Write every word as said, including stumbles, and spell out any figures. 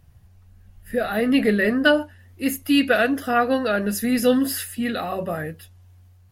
Für einige Länder ist die Beantragung eines Visums viel Arbeit.